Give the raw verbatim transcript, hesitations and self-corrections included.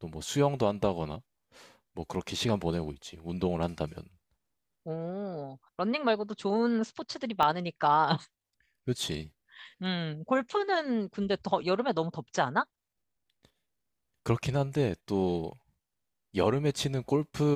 또 뭐 수영도 한다거나 뭐 그렇게 시간 보내고 있지. 운동을 한다면. 오, 러닝 말고도 좋은 스포츠들이 많으니까. 그렇지. 음, 골프는 근데 더, 여름에 너무 덥지 않아? 그렇긴 한데 또 여름에 치는 골프